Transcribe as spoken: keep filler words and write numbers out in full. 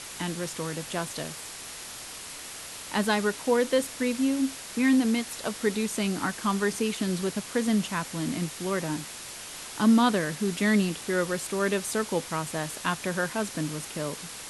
and restorative justice. As I record this preview, we're in the midst of producing our conversations with a prison chaplain in Florida, a mother who journeyed through a restorative circle process after her husband was killed.